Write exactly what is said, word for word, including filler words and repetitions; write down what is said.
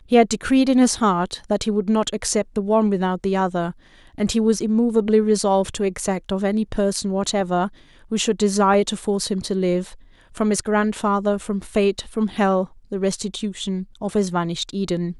He had decreed in his heart that he would not accept the one without the other, and he was immovably resolved to exact of any person whatever who should desire to force him to live, from his grandfather, from fate, from hell, the restitution of his vanished Eden.